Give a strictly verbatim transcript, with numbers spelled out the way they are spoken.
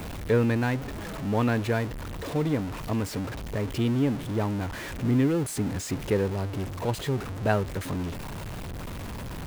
ilmenite, monazite, thorium ꯑꯃꯁꯨꯡ ꯇꯥꯏꯇꯦꯅꯤꯌꯝ ꯌꯥꯎꯅ ꯃꯤꯅꯔꯦꯜꯁꯤꯡ ꯑꯁꯤ ꯀꯦꯔꯂꯥꯒꯤ ꯀꯣꯁꯇꯦꯜ ꯕꯦꯜꯠꯇ ꯐꯪꯏ꯫